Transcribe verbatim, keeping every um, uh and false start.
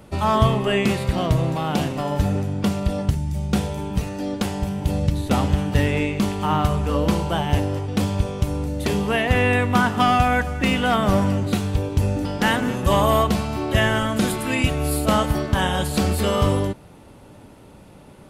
always call my home. Someday I'll go back to where my heart belongs and walk down the streets of Asunción.